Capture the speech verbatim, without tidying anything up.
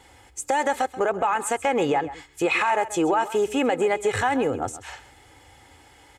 استهدفت مربعا سكنيا في حارة وافي في مدينة خان يونس.